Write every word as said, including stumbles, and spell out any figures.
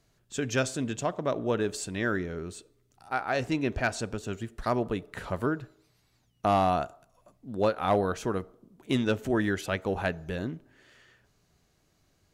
So Justin, to talk about what if scenarios, I, I think in past episodes we've probably covered uh, what our sort of in the four-year cycle had been.